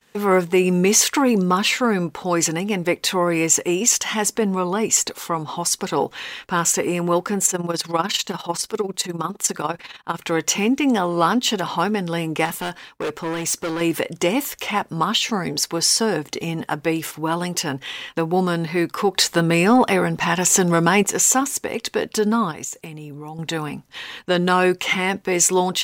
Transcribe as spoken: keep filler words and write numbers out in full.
Of the mystery mushroom poisoning in Victoria's East has been released from hospital. Pastor Ian Wilkinson was rushed to hospital two months ago after attending a lunch at a home in Leongatha where police believe death cap mushrooms were served in a beef Wellington. The woman who cooked the meal, Erin Patterson, remains a suspect but denies any wrongdoing. The No Camp is launching